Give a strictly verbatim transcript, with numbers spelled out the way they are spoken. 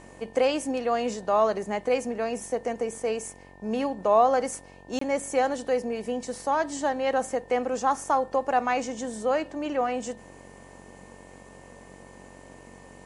três milhões de dólares, né? três milhões e setenta e seis mil dólares. E nesse ano de dois mil e vinte, só de janeiro a setembro, já saltou para mais de dezoito milhões de